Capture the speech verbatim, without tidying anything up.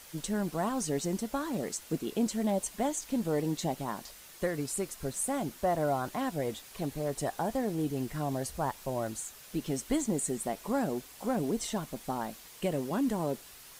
You turn browsers into buyers with the Internet's best converting checkout. thirty-six percent better on average compared to other leading commerce platforms. Because businesses that grow, grow with Shopify. Get a one dollar